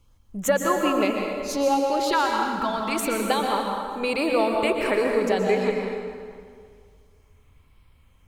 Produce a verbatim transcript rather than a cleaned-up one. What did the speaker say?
ਜਦੋਂ ਵੀ ਮੈਂ ਸ਼੍ਰੇਆ ਘੋਸ਼ਾਲ ਨੂੰ ਗਾਉਂਦੇ ਸੁਣਦਾ ਹਾਂ, ਮੇਰੇ ਰੋਂਗਟੇ ਖੜ੍ਹੇ ਹੋ ਜਾਂਦੇ ਹਨ।